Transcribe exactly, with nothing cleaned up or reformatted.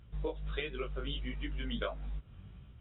Portrait de la famille du duc de Milan.